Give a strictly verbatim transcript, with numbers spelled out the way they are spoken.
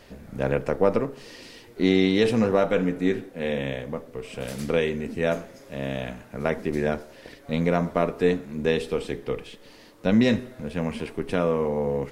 de alerta cuatro, y eso nos va a permitir eh, bueno, pues, eh, reiniciar eh, la actividad en gran parte de estos sectores. También les hemos escuchado